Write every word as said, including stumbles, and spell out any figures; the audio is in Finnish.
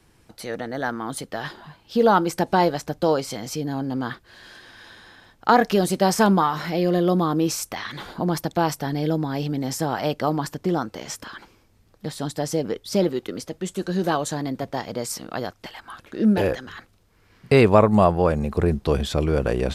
Joiden elämä on sitä hilaamista päivästä toiseen. Siinä on nämä, arki on sitä samaa, ei ole lomaa mistään. Omasta päästään ei lomaa ihminen saa, eikä omasta tilanteestaan. Jos se on sitä selviytymistä, pystyykö hyväosainen tätä edes ajattelemaan, ymmärtämään? Ei varmaan voi niin kuin rintoihinsa lyödä ja